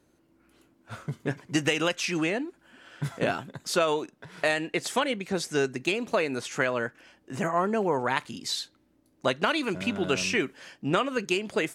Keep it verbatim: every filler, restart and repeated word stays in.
Did they let you in? Yeah. So, and it's funny because the, the gameplay in this trailer, there are no Iraqis. Like, not even people um, to shoot. None of the gameplay